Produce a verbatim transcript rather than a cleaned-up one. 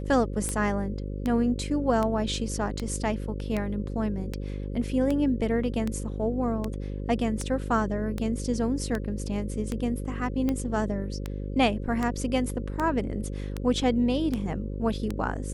Philip was silent, knowing too well why she sought to stifle care and employment, and feeling embittered against the whole world, against her father, against his own circumstances, against the happiness of others, nay, perhaps against the providence which had made him what he was.